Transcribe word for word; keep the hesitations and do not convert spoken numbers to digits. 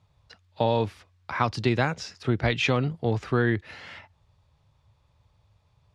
of how to do that through Patreon or through